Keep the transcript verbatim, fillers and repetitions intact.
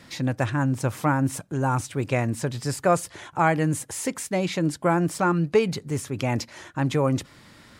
at the hands of France last weekend. So to discuss Ireland's Six Nations Grand Slam bid this weekend, I'm joined